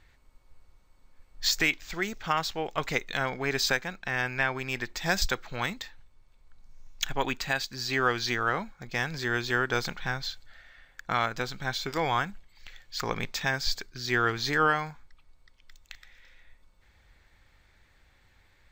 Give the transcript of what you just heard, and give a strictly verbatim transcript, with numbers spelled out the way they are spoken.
State three possible, okay, uh, wait a second, and now we need to test a point. How about we test zero, zero? Again, zero, zero doesn't pass, uh, doesn't pass through the line. So let me test zero, zero.